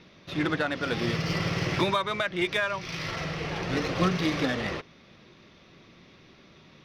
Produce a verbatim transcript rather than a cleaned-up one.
Seat बचाने पे लगी है। क्यों बाबे, मैं ठीक कह रहा हूँ? बिल्कुल ठीक कह रहे हैं।